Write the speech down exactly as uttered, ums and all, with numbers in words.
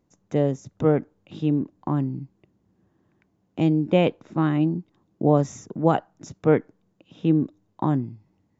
the spurred him on and that find was what spurred him on